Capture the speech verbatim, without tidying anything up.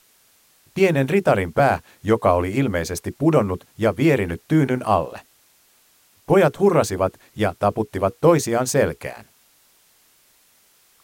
Pienen ritarin pää, joka oli ilmeisesti pudonnut ja vierinyt tyynyn alle. Pojat hurrasivat ja taputtivat toisiaan selkään.